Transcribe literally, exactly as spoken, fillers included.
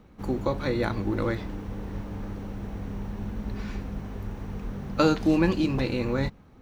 กูก็พยายามกูนะเว้ยเออกูแม่งอินไปเองเว้ย